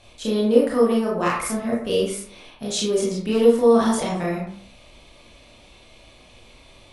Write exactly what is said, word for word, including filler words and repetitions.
She had a new coating of wax on her face, and she was as beautiful as ever.